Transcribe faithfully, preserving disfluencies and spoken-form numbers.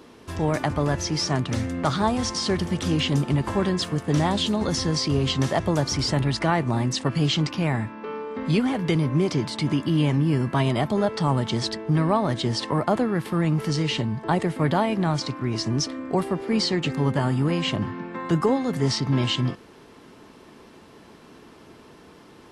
For Epilepsy Center, the highest certification in accordance with the National Association of Epilepsy Centers guidelines for patient care. You have been admitted to the E M U by an epileptologist, neurologist, or other referring physician, either for diagnostic reasons or for pre-surgical evaluation. The goal of this admission